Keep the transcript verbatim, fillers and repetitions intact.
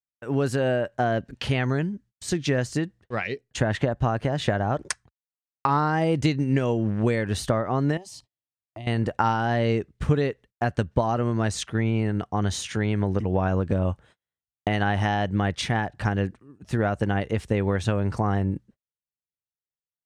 was a, a Cameron suggested. Right. Trash Cat Podcast, shout out. I didn't know where to start on this, and I put it at the bottom of my screen on a stream a little while ago, and I had my chat kind of throughout the night, if they were so inclined,